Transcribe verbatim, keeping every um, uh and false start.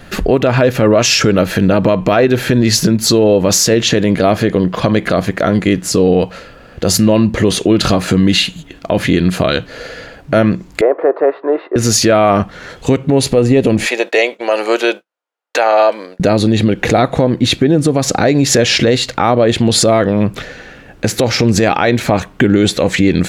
oder Hi-Fi Rush schöner finde, aber beide, finde ich, sind so, was Cell-Shading-Grafik und Comic-Grafik angeht, so das Nonplusultra für mich auf jeden Fall. Ähm, Gameplay-technisch ist es ja rhythmusbasiert und viele denken, man würde da, da so nicht mit klarkommen. Ich bin in sowas eigentlich sehr schlecht, aber ich muss sagen, ist doch schon sehr einfach gelöst auf jeden